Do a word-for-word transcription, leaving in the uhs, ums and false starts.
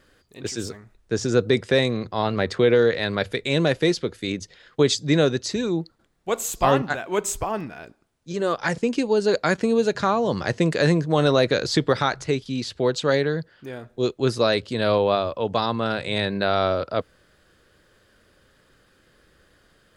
This is this is a big thing on my Twitter and my and my Facebook feeds, which, you know, the two. What spawned are, that? What spawned that? You know, I think it was a I think it was a column. I think I think one of like a super hot takey sports writer. Yeah, w- was like, you know, uh, Obama and uh, a